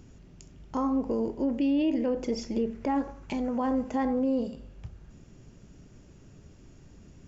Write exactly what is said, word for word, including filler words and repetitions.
Ongul ubi, lotus leaf duck, and wonton mee.